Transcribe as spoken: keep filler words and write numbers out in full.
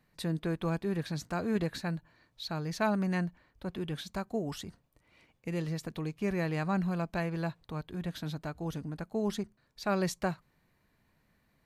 syntyi tuhatyhdeksänsataayhdeksän, Salli Salminen tuhatyhdeksänsataakuusi. Edellisestä tuli kirjailija vanhoilla päivillä tuhatyhdeksänsataakuusikymmentäkuusi, Sallista